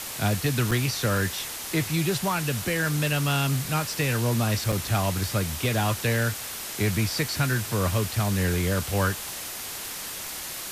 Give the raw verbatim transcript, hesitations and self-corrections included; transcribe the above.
uh, did the research. If you just wanted to bare minimum, not stay in a real nice hotel, but just like get out there, it'd be six hundred dollars for a hotel near the airport.